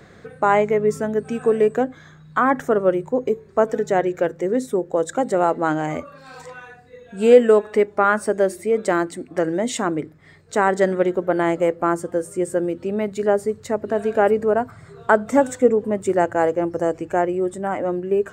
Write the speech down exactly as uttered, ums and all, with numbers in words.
पाए गए विसंगति को लेकर आठ फरवरी को एक पत्र जारी करते हुए सो कॉज का जवाब मांगा है। ये लोग थे पाँच सदस्यीय जांच दल में शामिल। चार जनवरी को बनाए गए पाँच सदस्यीय समिति में जिला शिक्षा पदाधिकारी द्वारा अध्यक्ष के रूप में जिला कार्यक्रम पदाधिकारी योजना एवं लेखा